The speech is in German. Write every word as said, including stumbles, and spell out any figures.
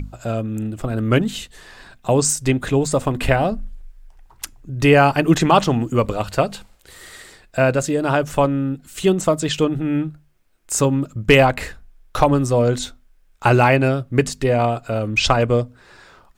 ähm, von einem Mönch aus dem Kloster von Kerl, der ein Ultimatum überbracht hat, äh, dass ihr innerhalb von vierundzwanzig Stunden zum Berg kommen sollt, alleine mit der ähm, Scheibe